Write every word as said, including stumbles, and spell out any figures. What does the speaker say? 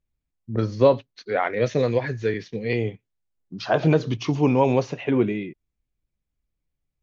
بالظبط. يعني مثلا واحد زي اسمه ايه، مش عارف الناس بتشوفه ان هو ممثل حلو ليه.